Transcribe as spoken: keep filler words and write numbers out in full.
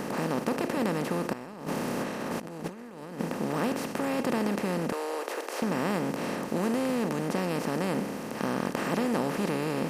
과연 어떻게 표현하면 좋을까요? 어, 물론 widespread라는 표현도 좋지만 오늘 문장에서는 아, 다른 어휘를